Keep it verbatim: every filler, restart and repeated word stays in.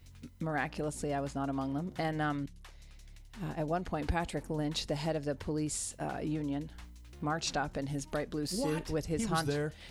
Miraculously, I was not among them. And um, uh, at one point, Patrick Lynch, the head of the police uh, union, marched up in his bright blue suit what? with his he was there.